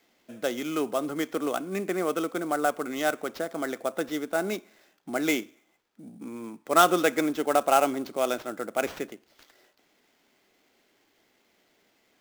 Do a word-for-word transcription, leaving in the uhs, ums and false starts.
పెద్ద ఇల్లు, బంధుమిత్రులు అన్నింటినీ వదులుకుని మళ్ళీ అప్పుడు న్యూయార్క్ వచ్చాక మళ్ళీ కొత్త జీవితాన్ని మళ్ళీ పునాదుల దగ్గర నుంచి కూడా ప్రారంభించుకోవాల్సినటువంటి పరిస్థితి.